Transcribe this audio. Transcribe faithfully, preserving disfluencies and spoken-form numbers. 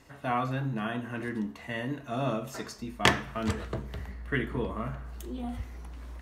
four thousand nine hundred ten of sixty-five hundred. Pretty cool, huh? Yeah.